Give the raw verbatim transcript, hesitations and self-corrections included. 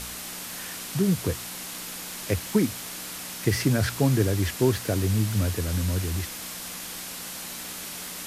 Dunque, è qui che si nasconde la risposta all'enigma della memoria di